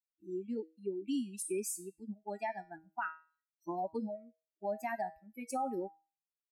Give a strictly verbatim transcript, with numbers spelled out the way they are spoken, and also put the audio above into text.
也有有利于学习不同国家的文化和不同国家的同学交流。